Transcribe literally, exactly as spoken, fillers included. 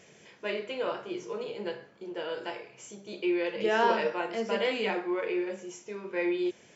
but you think about it it's only in the in the like city area that is so advanced but then their rural areas is still very